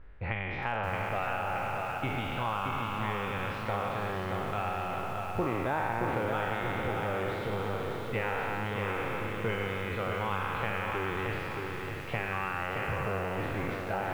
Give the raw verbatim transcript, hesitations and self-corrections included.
And uh, if he's not, if he's really going to start to uh, put him back, also making all those sort of doubts really boom in his own mind. Can I do this? Can I perform this big stage?